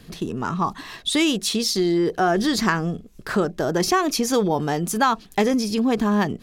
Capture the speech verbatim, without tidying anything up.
题嘛哈，所以其实呃日常可得的，像其实我们知道癌症基金会它很